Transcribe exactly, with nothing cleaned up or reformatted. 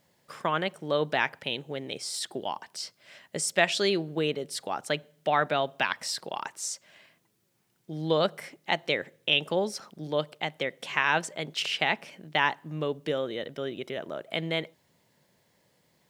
chronic low back pain when they squat, especially weighted squats, like barbell back squats. Look at their ankles, look at their calves, and check that mobility, that ability to get through that load. And then